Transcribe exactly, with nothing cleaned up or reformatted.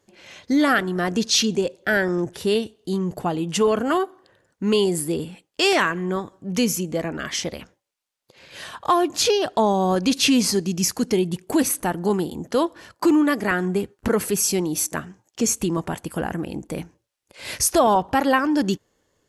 L'anima decide anche in quale giorno, mese e anno desidera nascere. Oggi ho deciso di discutere di questo argomento con una grande professionista che stimo particolarmente. Sto parlando di